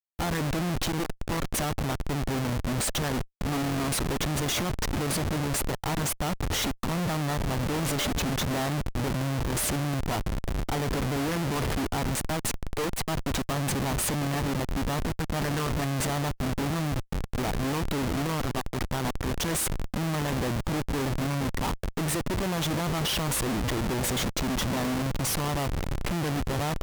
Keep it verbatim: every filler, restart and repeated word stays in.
arătând ce forțat la timpul industrial. În o mie nouă sute cincizeci și opt, filozoful este arestat și condamnat la douăzeci și cinci de ani de muncă simultană. Alături de el vor fi arestați toți participanții la seminariile private pe care le organiza la timpul lung, iar lotul lor va purta la proces numele de grupul Minicat. Execută la Jilava șase luni, douăzeci și cinci de ani în închisoare, fiind eliberat